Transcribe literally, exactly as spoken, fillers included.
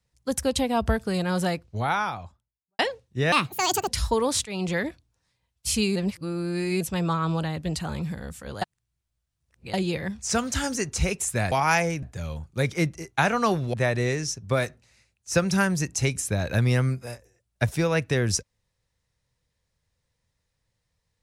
let's go check out Berkeley. And I was like, wow. What? Yeah. yeah. So I took a total stranger to it's my mom, what I had been telling her for like a year. Sometimes it takes that. Why though? Like it, it I don't know what that is, but sometimes it takes that. I mean, I'm, I feel like there's